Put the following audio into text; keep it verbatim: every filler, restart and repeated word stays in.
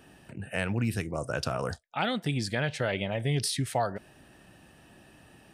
And what do you think about that, Tyler? I don't think he's going to try again. I think it's too far.